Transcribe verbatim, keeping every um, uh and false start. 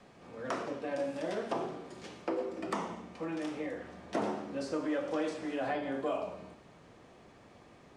We're going to put that in there. Put it in here. This will be a place for you to hang your bow.